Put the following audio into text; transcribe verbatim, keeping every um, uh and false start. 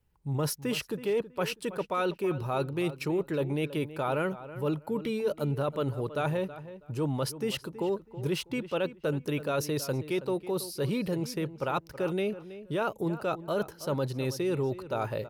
मस्तिष्क के पश्चकपाल के भाग में चोट लगने के कारण वल्कुटीय अंधापन होता है, जो मस्तिष्क को दृष्टिपरक तंत्रिका से संकेतों को सही ढंग से प्राप्त करने या उनका अर्थ समझने से रोकता है।